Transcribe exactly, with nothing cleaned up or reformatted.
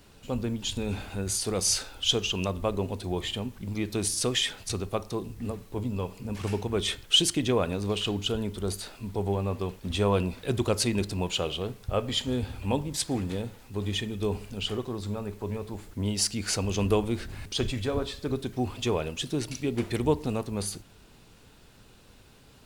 Pandemiczny z coraz szerszą nadwagą, otyłością i mówię, to jest coś, co de facto no, powinno prowokować wszystkie działania, zwłaszcza uczelni, która jest powołana do działań edukacyjnych w tym obszarze, abyśmy mogli wspólnie w odniesieniu do szeroko rozumianych podmiotów miejskich, samorządowych przeciwdziałać tego typu działaniom. Czyli to jest jakby pierwotne, natomiast